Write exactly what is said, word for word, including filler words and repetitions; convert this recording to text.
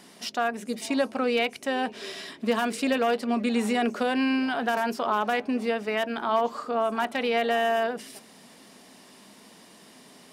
stark. Es gibt viele Projekte. Wir haben viele Leute mobilisieren können, daran zu arbeiten. Wir werden auch äh, materielle